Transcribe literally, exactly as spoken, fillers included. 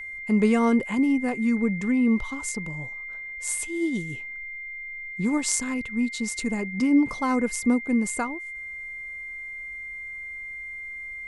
and beyond any that you would dream possible. See! Your sight reaches to that dim cloud of smoke in the south,